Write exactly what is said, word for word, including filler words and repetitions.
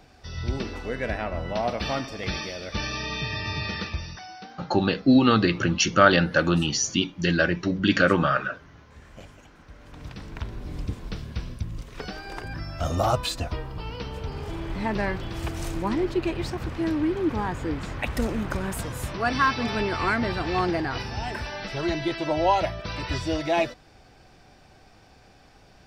Ooh, we're gonna have a lot of fun today together. Come uno dei principali antagonisti della Repubblica Romana. A lobster. Heather, why did you get yourself a pair of reading glasses? I don't need glasses. What happens when your arm isn't long enough? Carry him, get to the water. Get this little guy